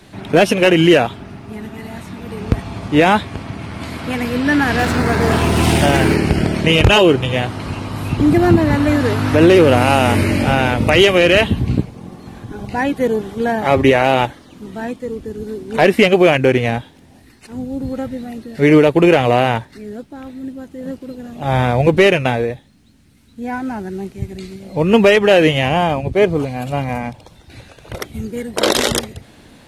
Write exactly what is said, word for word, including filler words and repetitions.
Ration card இல்லையா? எனக்கு ration card இல்ல. ஏன்? எனக்கு இல்லண்ணா ரேஷன் கார்டு. நீங்க என்ன ஊர்? நீங்க இங்கதான் வெள்ளையூர். வெள்ளையூரா? பையன் பேரு பாய் தெரு இருக்குல்ல? அப்படியா? பாய் தெரு இருக்குது. அரிசி எங்க போய் வாங்கிட்டு வரீங்க? வீடு கூட போய் வாங்கிட்டு. வீடு கூட குடுக்குறாங்களா? ஏதோ பாவம் பார்த்து ஏதோ குடுக்குறாங்க. உங்க பேர் என்ன? அது ஏன்னா அதெல்லாம் கேக்குறீங்க? ஒன்னும் பயப்படாதீங்க, உங்க பேர் சொல்லுங்க. என்னங்க? என் பேரு